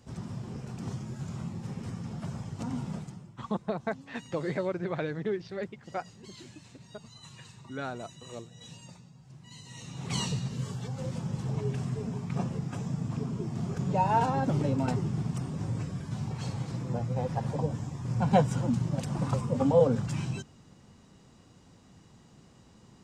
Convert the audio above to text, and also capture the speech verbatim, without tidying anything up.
طبيعي برضه يبقى على يمين وشمال بقى. لا لا غلط. Giá đồng này mà cái cắt cô xong môn